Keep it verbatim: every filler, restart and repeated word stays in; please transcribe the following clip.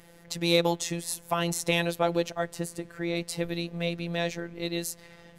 to be able to find standards by which artistic creativity may be measured. It is